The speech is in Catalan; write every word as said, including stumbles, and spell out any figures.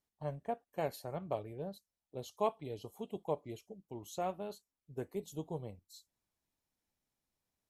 En cap cas seran vàlides les còpies o fotocòpies compulsades d'aquests documents.